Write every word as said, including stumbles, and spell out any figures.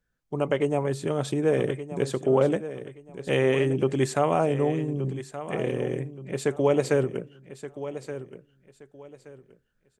una pequeña versión así de, de S Q L. Eh, lo utilizaba en un eh, S Q L Server.